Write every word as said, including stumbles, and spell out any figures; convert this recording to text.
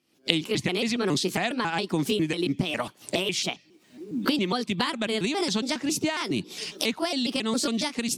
E il cristianesimo non si ferma ai confini dell'impero, esce. Quindi molti barbari arrivano e sono già cristiani, e quelli che non sono già cristiani